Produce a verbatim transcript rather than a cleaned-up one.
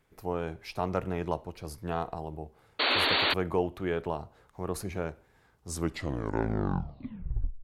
tvoje štandardné jedlá počas dňa, alebo čo sú také tvoje go-to jedlá? Hovoril si, že zväčšené ráno